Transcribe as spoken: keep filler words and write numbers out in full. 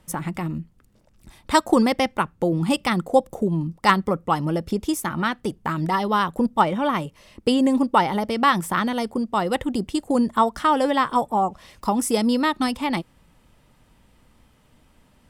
อุตสาหกรรมถ้าคุณไม่ไปปรับปรุงให้การควบคุมการปลดปล่อยมลพิษที่สามารถติดตามได้ว่าคุณปล่อยเท่าไหร่ปีนึงคุณปล่อยอะไรไปบ้างสารอะไรคุณปล่อยวัตถุดิบที่คุณเอาเข้าแล้วเวลาเอาออกของเสียมีมากน้อยแค่ไหน